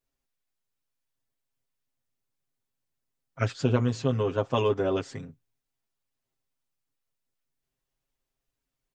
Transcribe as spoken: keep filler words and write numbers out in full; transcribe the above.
Acho que você já mencionou, já falou dela, assim.